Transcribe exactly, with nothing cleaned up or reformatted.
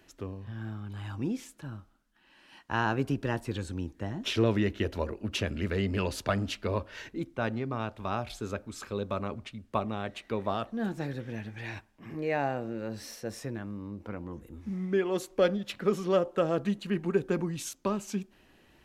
To... Ona jeho místo. A vy té práci rozumíte? Člověk je tvor učenlivej, milost paníčko. I ta nemá tvář se za kus chleba naučí panáčkovat. No tak dobrá, dobrá. Já se synem promluvím. Milost paníčko zlatá, teď vy budete můj spasit.